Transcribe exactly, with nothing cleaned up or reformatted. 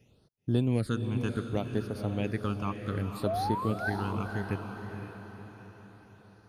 Lynn was admitted to practice as a medical doctor and subsequently relocated.